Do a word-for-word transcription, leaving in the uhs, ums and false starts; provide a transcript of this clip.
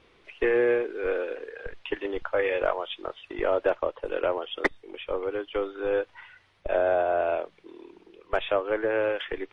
که کلینیک‌های روانشناسی یا دفاتر روانشناسی مشاوره جزء مشاغل خیلی